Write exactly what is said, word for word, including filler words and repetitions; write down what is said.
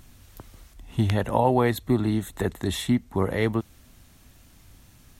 He had always believed that the sheep were able